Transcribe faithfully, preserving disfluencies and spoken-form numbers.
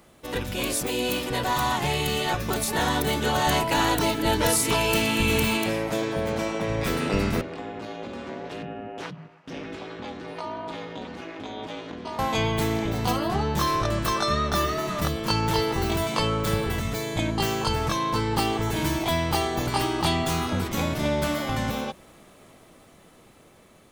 Terkis mig na bahay ang puts namin do'y kanig na lasing.